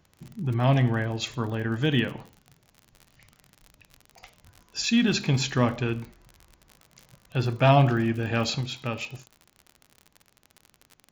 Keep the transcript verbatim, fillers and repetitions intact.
the mounting rails for later video. The seat is constructed as a boundary that has some special